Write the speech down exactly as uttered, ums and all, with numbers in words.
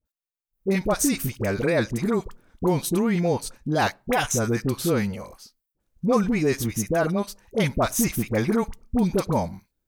En Pacifical Realty Group construimos la casa de tus sueños. No olvides visitarnos en pacifical group punto com.